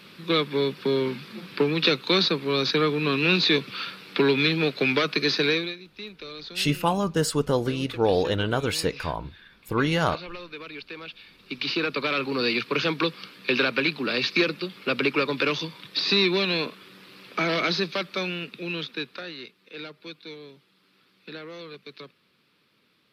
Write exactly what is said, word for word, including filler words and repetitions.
Por, por, por muchas cosas, por hacer algunos anuncios, por lo mismo combate que celebre distinto. She followed this with a lead role in another sitcom, Three Up. Has hablado de varios temas y quisiera tocar alguno de ellos. Por ejemplo, el de la película. ¿Es cierto? ¿La película con Perojo? Sí, bueno, hace falta un, unos detalles. Él ha puesto, él ha hablado respecto a